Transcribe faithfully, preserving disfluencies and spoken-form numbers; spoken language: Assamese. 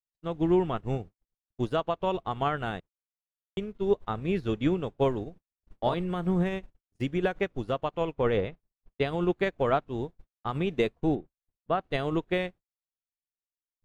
কৃষ্ণগুৰুৰ মানুহ, পূজা পাতল আমাৰ নাই। কিন্তু আমি যদিও নকৰোঁ, অইন মানুহে যিবিলাকে পূজা পাতল কৰে তেওঁলোকে কৰাটো আমি দেখোঁ বা তেওঁলোকে